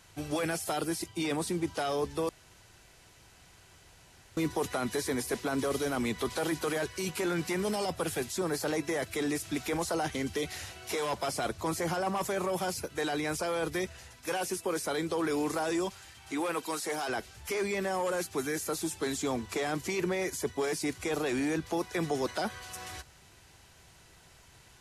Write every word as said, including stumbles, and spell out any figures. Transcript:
Buenas tardes, y hemos invitado dos muy importantes en este plan de ordenamiento territorial y que lo entiendan a la perfección. Esa es la idea, que le expliquemos a la gente qué va a pasar. Concejala Mafe Rojas de la Alianza Verde, gracias por estar en W Radio. Y bueno, concejala, ¿qué viene ahora después de esta suspensión? ¿Quedan firme? ¿Se puede decir que revive el P O T en Bogotá?